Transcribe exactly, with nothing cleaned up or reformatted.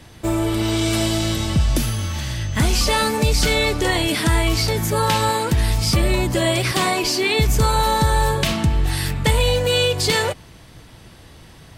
爱上你是对还是错？是对还是错？